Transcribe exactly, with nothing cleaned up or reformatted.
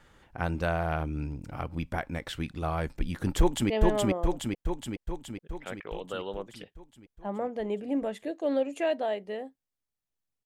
And um, I'll be back next week live. But you can talk to me, talk to me, talk to me, talk to me, talk to me, talk to me, talk to me, talk to me, talk to me. Tamam da ne bileyim başka konular üç aydaydı.